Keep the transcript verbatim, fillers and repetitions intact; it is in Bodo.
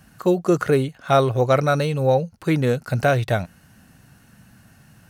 खौ गोख्रै हाल हगारनानै नआव फैनो खोन्थाहैथां।